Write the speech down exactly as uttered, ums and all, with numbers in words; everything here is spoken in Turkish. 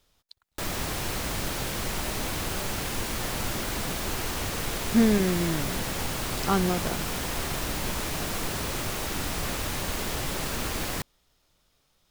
Hımm. Anladım.